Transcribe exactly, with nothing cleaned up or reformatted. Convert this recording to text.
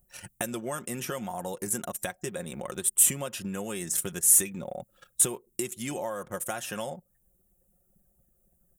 And the warm intro model isn't effective anymore. There's too much noise for the signal. So if you are a professional,